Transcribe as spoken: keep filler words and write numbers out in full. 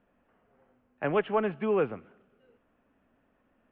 And which one is dualism?